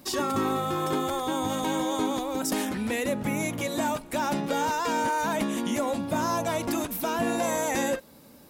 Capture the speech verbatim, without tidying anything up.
chance. Mede piki law kabay, yon bagay tout valet.